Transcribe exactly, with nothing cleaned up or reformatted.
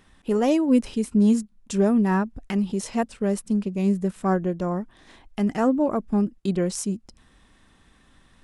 He lay with his knees drawn up and his head resting against the farther door, an elbow upon either seat.